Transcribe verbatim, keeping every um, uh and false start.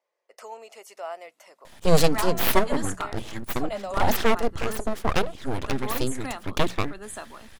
도움이 되지도 않을 테고. He was indeed so remarkably handsome, but it was hardly possible for any who had ever seen him to forget him.